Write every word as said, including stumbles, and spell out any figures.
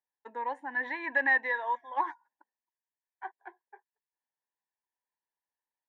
درسنا جيدًا هذه العطلة.